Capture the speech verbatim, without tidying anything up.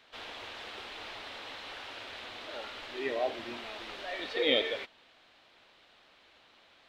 मेरी आवाज़ नहीं आ रही है, ऐसे नहीं होता।